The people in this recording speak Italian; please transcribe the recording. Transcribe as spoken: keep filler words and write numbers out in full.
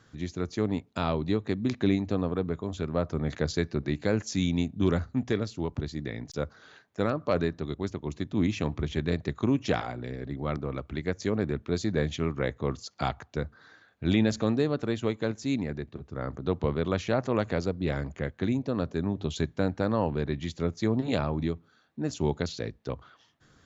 registrazioni audio che Bill Clinton avrebbe conservato nel cassetto dei calzini durante la sua presidenza. Trump ha detto che questo costituisce un precedente cruciale riguardo all'applicazione del Presidential Records Act. Li nascondeva tra i suoi calzini, ha detto Trump, dopo aver lasciato la Casa Bianca. Clinton ha tenuto settantanove registrazioni audio nel suo cassetto.